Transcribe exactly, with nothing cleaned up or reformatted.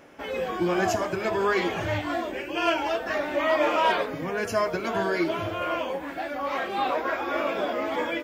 We're gonna let y'all deliberate. We're gonna let y'all deliberate.